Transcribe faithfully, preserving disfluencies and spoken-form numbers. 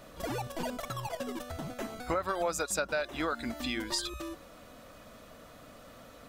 Whoever it was that said that, you are confused.